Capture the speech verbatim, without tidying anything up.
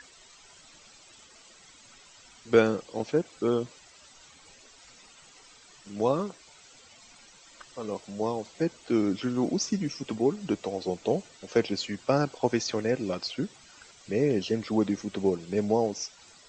Ben, en fait, euh, moi, alors moi, en fait, euh, je joue aussi du football de temps en temps. En fait, je suis pas un professionnel là-dessus, mais j'aime jouer du football. Mais moi,